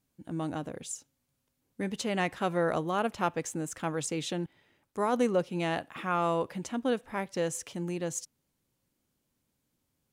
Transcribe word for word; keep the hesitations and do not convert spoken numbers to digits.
among others. Rinpoche and I cover a lot of topics in this conversation, broadly looking at how contemplative practice can lead us